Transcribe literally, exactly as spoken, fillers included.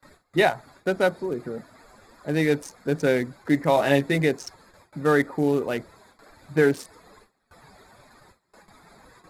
Yeah, that's absolutely true. I think it's that's a good call, and I think it's very cool that like there's